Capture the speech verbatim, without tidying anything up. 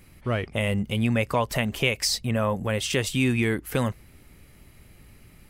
Right. And and you make all ten kicks, you know, when it's just you, you're feeling